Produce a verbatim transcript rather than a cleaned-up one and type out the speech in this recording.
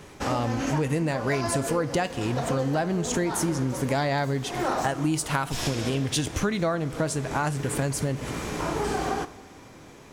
um, within that range. So for a decade, for eleven straight seasons, the guy averaged at least half a point a game, which is pretty darn impressive as a defenseman.